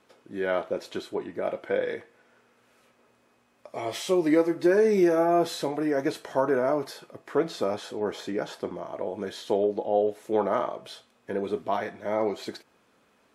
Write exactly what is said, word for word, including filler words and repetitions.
yeah, that's just what you gotta pay. Uh, so the other day, uh, somebody, I guess, parted out a Princess or a Siesta model, and they sold all four knobs, and it was a buy it now. It was sixty.